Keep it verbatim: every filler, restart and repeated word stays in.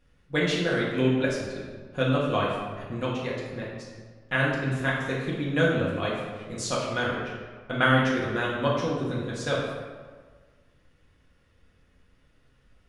When she married Lord Blessington, her love life had not yet commenced, and in fact there could be no love life in such a marriage, a marriage with a man much older than herself.